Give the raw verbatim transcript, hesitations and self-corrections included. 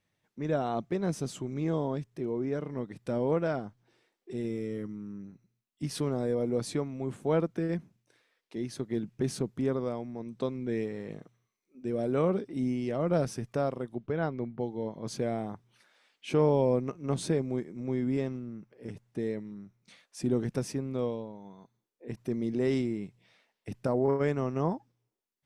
Mira, apenas asumió este gobierno que está ahora, em, hizo una devaluación muy fuerte que hizo que el peso pierda un montón de, de valor y ahora se está recuperando un poco. O sea, yo no, no sé muy, muy bien este, mm, si lo que está haciendo este Milei está bueno o no,